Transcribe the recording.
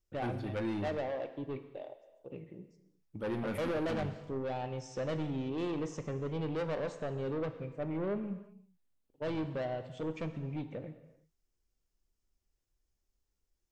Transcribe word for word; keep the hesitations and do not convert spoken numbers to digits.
يعني هتابع اكيد الفرقتين. حلو والله. ده انتوا يعني السنه دي ايه لسه كسبانين الليفر اصلا يا دوبك من كام يوم، قريب توصلوا تشامبيونز ليج كمان.